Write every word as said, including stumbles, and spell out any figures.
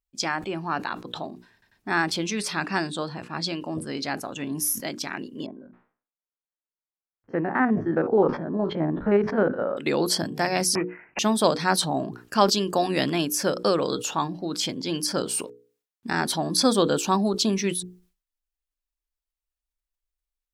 家电话打不通，那前去查看的时候才发现公子的一家早就已经死在家里面了。整个案子的过程，目前推测的流程大概是凶手他从靠近公园内侧二楼的窗户潜进厕所，那从厕所的窗户进去